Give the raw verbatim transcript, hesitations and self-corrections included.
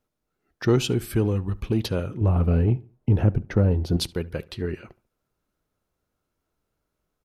Drosophila repleta larvae inhabit drains and spread bacteria.